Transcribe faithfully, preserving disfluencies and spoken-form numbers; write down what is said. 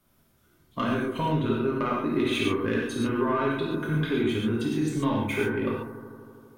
I have pondered about the issue a bit and arrived at the conclusion that it is non-trivial.